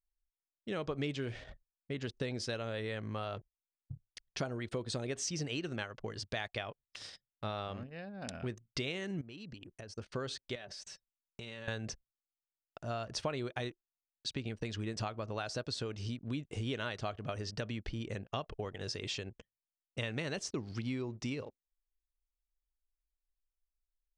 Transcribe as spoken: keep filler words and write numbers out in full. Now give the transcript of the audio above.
you know, but major, major things that I am uh, trying to refocus on. I guess season eight of the Matt Report is back out. Um, oh, yeah. With Dan Maybe as the first guest. And uh, it's funny, I speaking of things we didn't talk about the last episode, he we he and I talked about his W P and Up organization. And man, that's the real deal.